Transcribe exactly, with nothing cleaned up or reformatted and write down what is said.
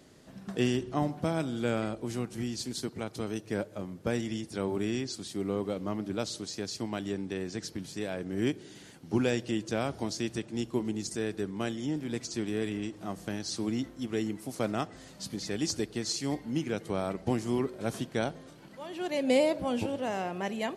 Et on parle aujourd'hui sur ce plateau avec Bayli Traoré, sociologue, membre de l'Association malienne des expulsés A M E, Boulaye Keïta, conseiller technique au ministère des Maliens de l'extérieur et enfin Sori Ibrahim Foufana, spécialiste des questions migratoires. Bonjour Rafika. Bonjour Aimé, bonjour euh, Mariam.